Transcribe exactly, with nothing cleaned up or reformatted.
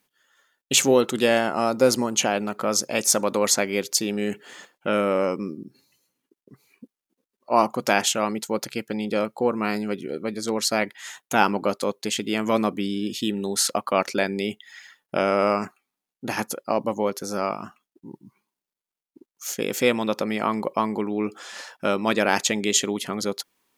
És volt ugye a Desmond Childnak az Egy szabad országért című ö, alkotása, amit voltak éppen így a kormány vagy, vagy az ország támogatott, és egy ilyen wannabe himnusz akart lenni, ö, de hát abban volt ez a fél, fél mondat, ami ang- angolul ö, magyar átcsengéssel úgy hangzott,